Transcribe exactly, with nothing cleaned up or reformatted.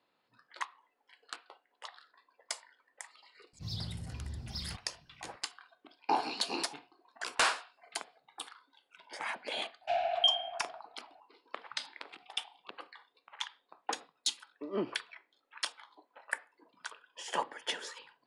Mm. Super juicy.